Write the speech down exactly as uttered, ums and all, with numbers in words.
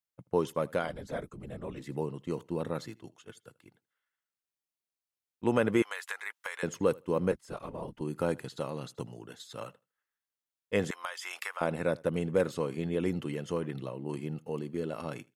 pois vaikka äänen särkyminen olisi voinut johtua rasituksestakin. Lumen viimeisten rippeiden sulettua metsä avautui kaikessa alastomuudessaan. Ensimmäisiin kevään herättämiin versoihin ja lintujen soidinlauluihin oli vielä aikaa.